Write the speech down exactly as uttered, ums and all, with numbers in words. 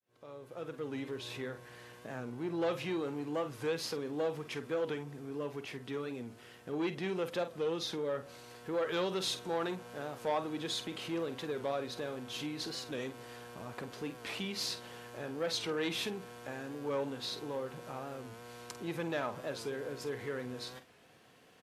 of other believers here, and we love you, and we love this, and we love what you're building, and we love what you're doing, and, and we do lift up those who are who are ill this morning. Uh, Father, we just speak healing to their bodies now in Jesus' name, uh, complete peace and restoration and wellness, Lord, um, even now as they're as they're hearing this.